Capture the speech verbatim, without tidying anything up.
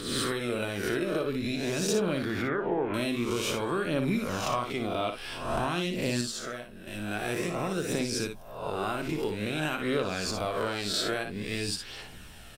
This is Radio nine thirty, W B E N, Tim Winker here, or Randy Bushover, and we are talking about Ryan and Stratton. And I think one of the things that a lot of people may not realize about Ryan Stratton is